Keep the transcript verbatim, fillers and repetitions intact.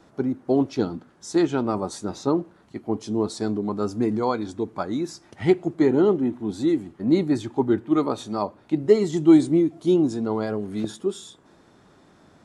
sempre ponteando, seja na vacinação, que continua sendo uma das melhores do país, recuperando inclusive níveis de cobertura vacinal que desde dois mil e quinze não eram vistos,